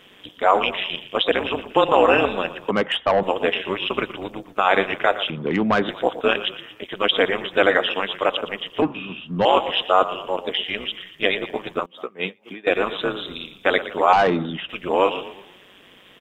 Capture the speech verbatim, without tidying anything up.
e Cal, enfim. Nós teremos um panorama de como é que está o Nordeste hoje, sobretudo na área de Caatinga. E o mais importante é que nós teremos delegações praticamente em todos os nove estados nordestinos e ainda convidamos também lideranças intelectuais e estudiosos